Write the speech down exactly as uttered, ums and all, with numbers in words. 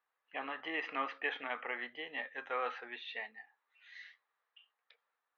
Я надеюсь на успешное проведение этого совещания.